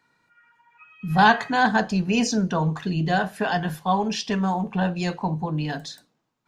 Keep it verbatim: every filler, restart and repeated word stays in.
Wagner hat die Wesendonck-Lieder für eine Frauenstimme und Klavier komponiert.